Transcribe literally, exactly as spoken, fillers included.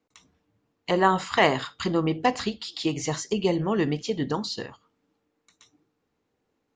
Elle a un frère prénommé Patrick qui exerce également le métier de danseur.